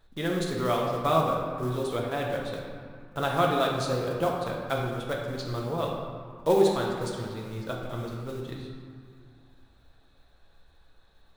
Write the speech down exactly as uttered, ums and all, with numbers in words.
You know Mister Garrel is a barber, who is also a hairdresser, and I hardly like to say a doctor, out of respect to Mister Manuel. Always finds customers in these upper Amazon villages.